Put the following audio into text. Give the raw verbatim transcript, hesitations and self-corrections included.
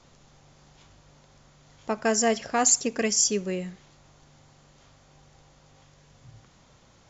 показать хаски красивые